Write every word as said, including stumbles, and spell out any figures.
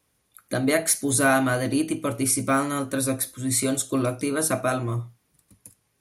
També exposà a Madrid i participà en altres exposicions col·lectives a Palma.